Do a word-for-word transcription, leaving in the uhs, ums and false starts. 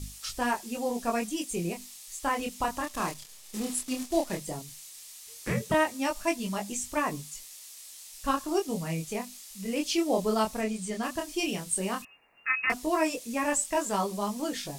что его руководители стали потакать людским похотям. Это необходимо исправить. Как вы думаете, для чего была проведена конференция, о которой я рассказал вам выше?